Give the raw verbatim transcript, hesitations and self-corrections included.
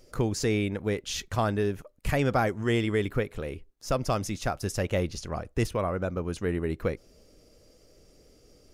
cool scene which kind of came about really, really quickly. Sometimes these chapters take ages to write. This one I remember was really, really quick.